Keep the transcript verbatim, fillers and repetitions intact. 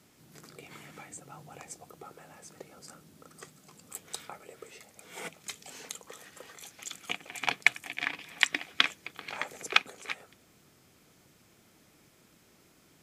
gave me advice about what I spoke about in my last video, so I really appreciate it. I haven't spoken to him.